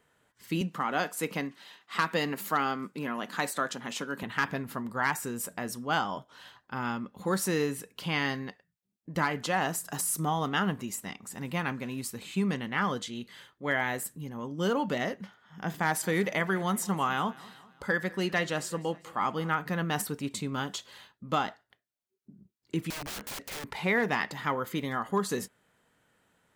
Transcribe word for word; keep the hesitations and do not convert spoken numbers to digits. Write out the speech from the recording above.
feed products. It can happen from, you know, like high starch and high sugar can happen from grasses as well. Um, horses can digest a small amount of these things. And again, I'm going to use the human analogy, whereas, you know, a little bit of fast food every once in a while, perfectly digestible, probably not going to mess with you too much. But if you compare that to how we're feeding our horses,